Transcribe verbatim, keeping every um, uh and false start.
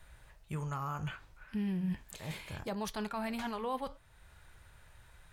junaan. Mm. Että... Ja musta on kauhean ihana luovuttaa